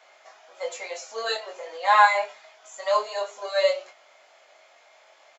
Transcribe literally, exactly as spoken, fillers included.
vitreous fluid within the eye, synovial fluid,